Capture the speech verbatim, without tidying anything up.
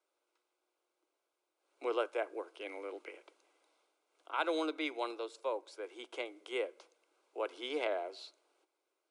We'll let that work in a little bit. I don't want to be one of those folks that he can't get what he has